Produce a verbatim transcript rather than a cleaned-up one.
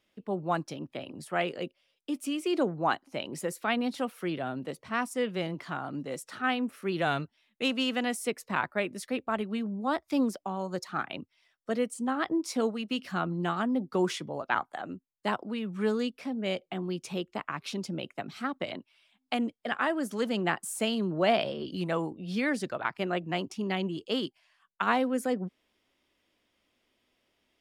people wanting things, right? Like, it's easy to want things, this financial freedom, this passive income, this time freedom, maybe even a six pack, right? This great body. We want things all the time, but it's not until we become non-negotiable about them that we really commit and we take the action to make them happen. And, and I was living that same way, you know, years ago, back in like nineteen ninety-eight. I was like,